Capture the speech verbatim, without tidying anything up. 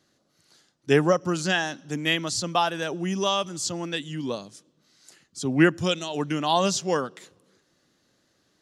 They represent the name of somebody that we love and someone that you love. So we're putting all, we're doing all this work